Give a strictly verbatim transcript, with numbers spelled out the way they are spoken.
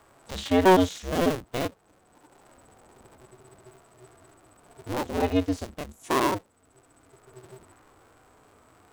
The shadow's really big. What do I need this a big for?